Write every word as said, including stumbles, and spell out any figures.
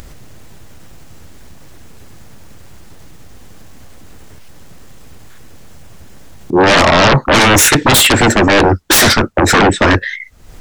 Ja, also fit muss ich auf jeden Fall werden. Auf jeden Fall.